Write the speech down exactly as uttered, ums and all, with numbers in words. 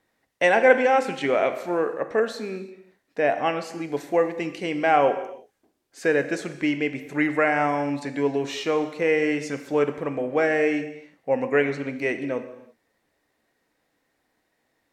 And I gotta be honest with you, for a person that honestly, before everything came out, said that this would be maybe three rounds, they do a little showcase, and Floyd to put him away, or McGregor's gonna get, you know,